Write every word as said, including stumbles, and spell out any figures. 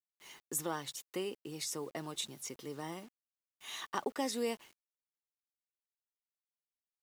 zvlášť ty, jež jsou emočně citlivé, a ukazuje,